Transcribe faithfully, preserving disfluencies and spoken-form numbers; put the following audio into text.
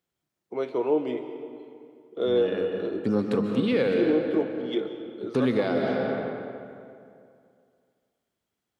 Como é que é o nome? É, filantropia? Filantropia, Tô ligado. exatamente.